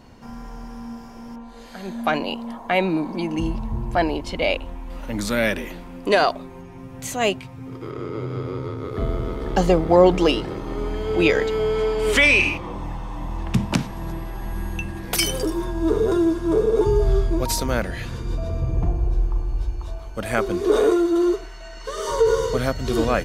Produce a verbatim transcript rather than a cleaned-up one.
I'm funny. I'm really funny today. Anxiety. No. It's like otherworldly weird. Fee! What's the matter? What happened? What happened to the light?